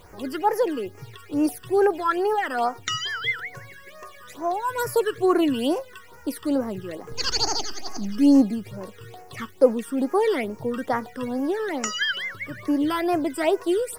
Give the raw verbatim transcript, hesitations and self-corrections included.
बुझिपारछली school बनिवार छह मास भी पूरीनी school भांगीगला दी दी थर छात भुसुड़ी पड़लानी कोड़ी कांथ भांगीगलानी पिला ने जाइकी